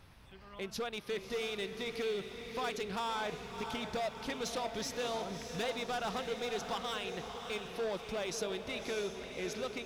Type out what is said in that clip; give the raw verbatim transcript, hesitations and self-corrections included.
In twenty fifteen, Ndiku fighting hard to keep up. Kimisop is still maybe about one hundred meters behind in fourth place. So Ndiku is looking